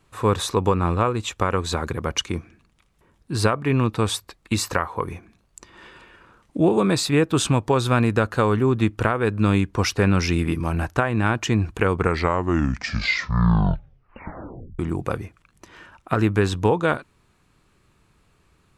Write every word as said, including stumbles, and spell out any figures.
For Slobodan Lalić, Paroh Zagrebački. Zabrinutost i strahovi. U ovome svijetu smo pozvani da kao ljudi pravedno i pošteno živimo, na taj način preobražavajući svijet u ljubavi. Ali bez Boga